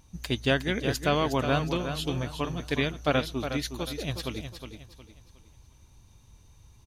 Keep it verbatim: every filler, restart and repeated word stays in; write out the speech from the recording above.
que Jagger, que Jagger estaba guardando, guardando su mejor material para sus discos en solitario.